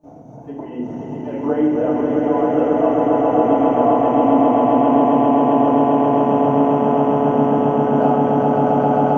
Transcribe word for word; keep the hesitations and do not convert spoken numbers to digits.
I think we did a great leverage on the